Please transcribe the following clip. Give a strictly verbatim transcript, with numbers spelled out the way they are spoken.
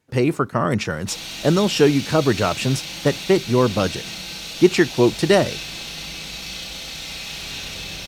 pay for car insurance, and they'll show you coverage options that fit your budget. Get your quote today